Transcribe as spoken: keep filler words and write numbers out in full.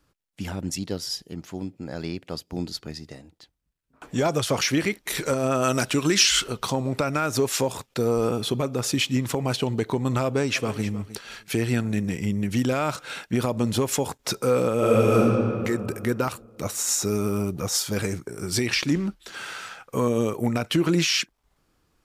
Wie haben Sie das empfunden, erlebt als Bundespräsident? Ja, das war schwierig. Äh, natürlich, Grand Montana sofort, äh, sobald dass ich die Information bekommen habe, ich war in Ferien in, in Villars, wir haben sofort äh, ged- gedacht, dass äh, das wäre sehr schlimm. Äh, und natürlich